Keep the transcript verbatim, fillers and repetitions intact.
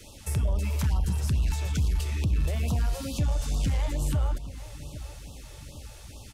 손이 아프지 내가 부족해서